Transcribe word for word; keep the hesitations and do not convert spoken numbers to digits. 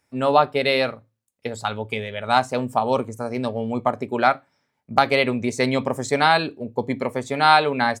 no va a querer, eso, salvo que de verdad sea un favor que estás haciendo como muy particular, va a querer un diseño profesional, un copy profesional, una